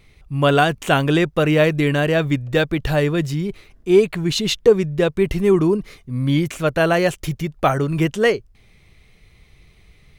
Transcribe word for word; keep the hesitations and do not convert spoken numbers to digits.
मला चांगले पर्याय देणाऱ्या विद्यापीठाऐवजी एक विशिष्ट विद्यापीठ निवडून मीच स्वतःला या स्थितीत पाडून घेतलंय.